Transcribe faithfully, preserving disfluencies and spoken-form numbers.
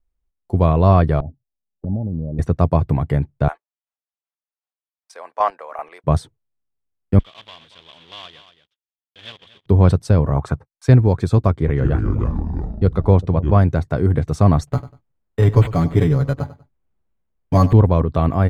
kuvaa laajaa ja monimielistä tapahtumakenttää. Se on Pandoran lipas, jonka avaamisella on laajat ja helposti tuhoisat seuraukset. Sen vuoksi sotakirjoja, jotka koostuvat vain tästä yhdestä sanasta, ei koskaan kirjoiteta, vaan turvaudutaan aikaan.